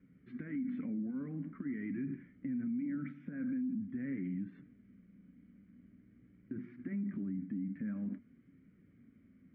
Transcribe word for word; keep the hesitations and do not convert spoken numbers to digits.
states a world created in a mere seven days, distinctly detailed